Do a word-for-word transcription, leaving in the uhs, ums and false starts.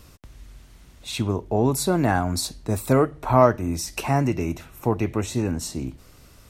She will also announce the third party's candidate for the presidency.